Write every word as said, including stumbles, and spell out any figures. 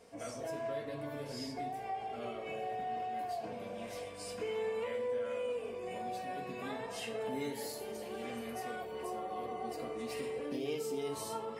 I would say very thank you for the Olympic uh, match and uh, I wish to get the game. Yes. Yes, yes.